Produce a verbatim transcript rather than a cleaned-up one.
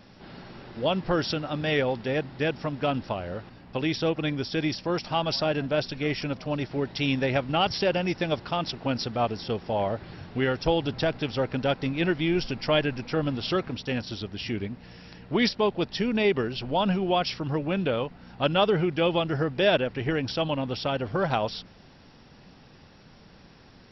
One person, a male, dead, dead from gunfire. Police opening the city's first homicide investigation of twenty fourteen. They have not said anything of consequence about it so far. We are told detectives are conducting interviews to try to determine the circumstances of the shooting. We spoke with two neighbors, one who watched from her window, another who dove under her bed after hearing someone on the side of her house.